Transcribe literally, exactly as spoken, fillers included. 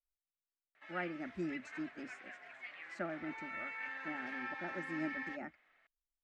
writing a P H D thesis. So I went to work, and that was the end of the academic